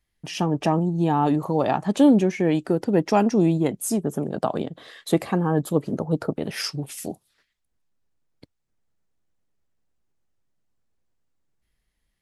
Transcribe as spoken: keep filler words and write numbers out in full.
上的张译啊、于和伟啊，他真的就是一个特别专注于演技的这么一个导演，所以看他的作品都会特别的舒服。